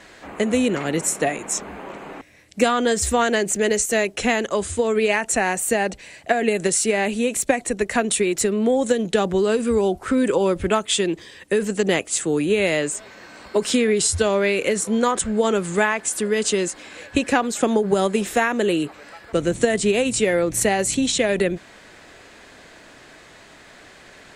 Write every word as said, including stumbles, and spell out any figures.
in the United States. Ghana's Finance Minister Ken Ofori-Atta said earlier this year he expected the country to more than double overall crude oil production over the next four years. Okiri's story is not one of rags to riches. He comes from a wealthy family, but the thirty-eight-year-old says he showed him